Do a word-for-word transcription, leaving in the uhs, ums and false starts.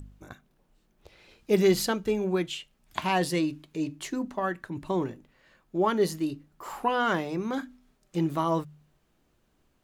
It is something which has a, a two-part component. One is the crime involved